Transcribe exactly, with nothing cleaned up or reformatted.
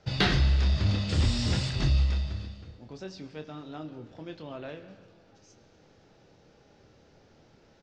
On conseille si vous faites l'un de vos premiers tournois live,